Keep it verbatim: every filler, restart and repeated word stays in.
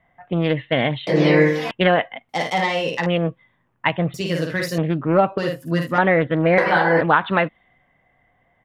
continue to finish. And they're, you know, and, and I, I mean, I can speak as a person who grew up with, with runners and marathoners and watching my